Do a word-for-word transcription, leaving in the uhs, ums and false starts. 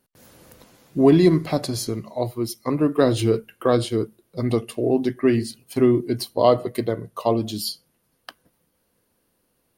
William Paterson offers undergraduate, graduate and doctoral degrees through its five academic colleges.